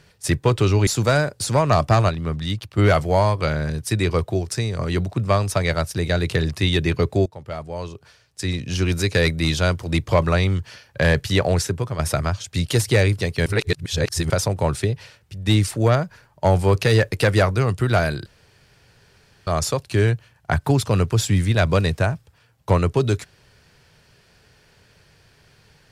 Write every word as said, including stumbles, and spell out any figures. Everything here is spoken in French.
c'est pas toujours... Et souvent, souvent, on en parle dans l'immobilier qui peut avoir euh, des recours. Il y a beaucoup de ventes sans garantie légale de qualité. Il y a des recours qu'on peut avoir juridiques avec des gens pour des problèmes. Euh, puis on ne sait pas comment ça marche. Puis qu'est-ce qui arrive quand il y a un flèche? C'est la façon qu'on le fait. Puis des fois, on va caviarder un peu la... en sorte que, à cause qu'on n'a pas suivi la bonne étape, qu'on n'a pas de